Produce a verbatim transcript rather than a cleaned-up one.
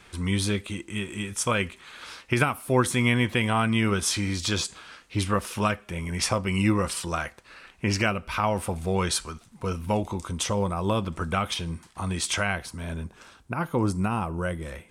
His music, it's like he's not forcing anything on you. It's he's just he's reflecting, and he's helping you reflect. He's got a powerful voice with, with vocal control, and I love the production on these tracks, man. And Nahka was not reggae.